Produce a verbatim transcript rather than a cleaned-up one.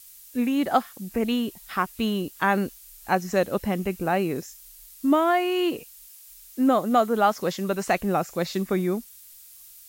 lead a very happy and, as you said, authentic lives. My, no, not the last question, but the second last question for you.